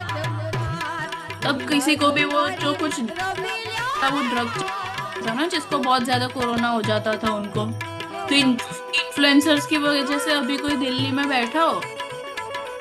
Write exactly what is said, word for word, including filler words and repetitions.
तब किसी को भी वो जो कुछ वो ड्रग था ना जिसको बहुत ज्यादा कोरोना हो जाता था उनको, तो इन्फ्लुएंसर्स की वजह से अभी कोई दिल्ली में बैठा हो